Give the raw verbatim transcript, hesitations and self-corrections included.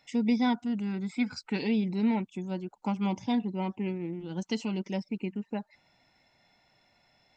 Je suis obligée un peu de, de suivre ce que eux ils demandent, tu vois. Du coup, quand je m'entraîne, je dois un peu rester sur le classique et tout ça.